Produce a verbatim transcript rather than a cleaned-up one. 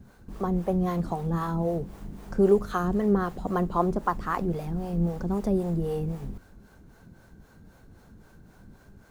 มันเป็นงานของเราคือลูกค้ามันมามันพร้อมจะปะทะอยู่แล้วไงมึงก็ต้องใจเย็นๆ